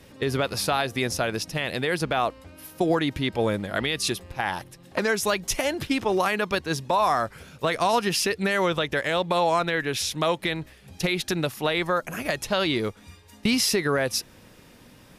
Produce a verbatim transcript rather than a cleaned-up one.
is about the size of the inside of this tent, and there's about forty people in there. I mean, it's just packed. And there's like ten people lined up at this bar, like all just sitting there with like their elbow on there, just smoking, tasting the flavor. And I gotta tell you, these cigarettes,